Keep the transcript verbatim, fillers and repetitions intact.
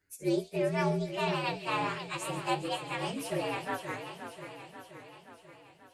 Sí, pero una única en la entrada, asentar directament sobre la roca.